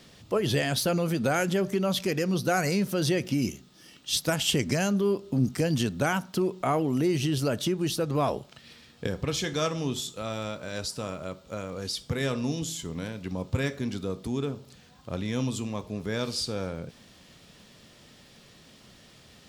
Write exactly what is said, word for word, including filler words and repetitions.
Pois é, essa novidade é o que nós queremos dar ênfase aqui. Está chegando um candidato ao Legislativo Estadual. É, para chegarmos a, esta, a, a esse pré-anúncio, né, de uma pré-candidatura, alinhamos uma conversa